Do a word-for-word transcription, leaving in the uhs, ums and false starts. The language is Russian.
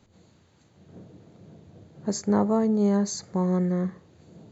основание османа